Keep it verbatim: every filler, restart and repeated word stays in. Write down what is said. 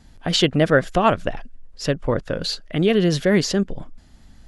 "I should never have thought of that," said Porthos, "and yet it is very simple."